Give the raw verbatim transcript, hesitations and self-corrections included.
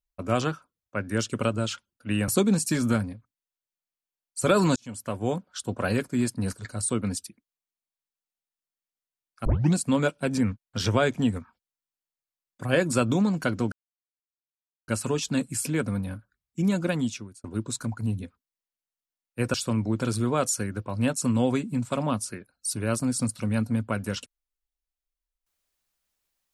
продажах, поддержке продаж, клиент. Особенности издания. Сразу начнем с того, что у проекта есть несколько особенностей. Особенность номер один. Живая книга. Проект задуман как долгосрочное исследование и не ограничивается выпуском книги. Это что он будет развиваться и дополняться новой информацией, связанной с инструментами поддержки.